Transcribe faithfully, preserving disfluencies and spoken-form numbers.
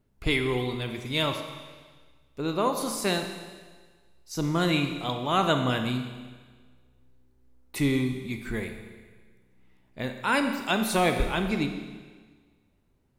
payroll and everything else. But it also sent some money, a lot of money, to Ukraine. And I'm I'm sorry, but I'm getting